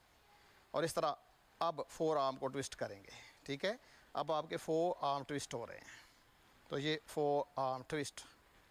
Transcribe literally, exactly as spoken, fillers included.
और इस तरह अब फोर आर्म को ट्विस्ट करेंगे, ठीक है। अब आपके फोर आर्म ट्विस्ट हो रहे हैं, तो ये फोर आर्म ट्विस्ट